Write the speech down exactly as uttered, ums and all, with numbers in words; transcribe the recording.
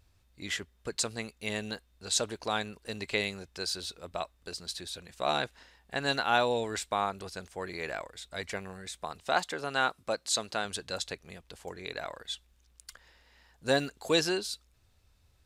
you should put something in the subject line indicating that this is about Business two seventy-five, and then I will respond within forty-eight hours. I generally respond faster than that, but sometimes it does take me up to forty-eight hours. Then quizzes.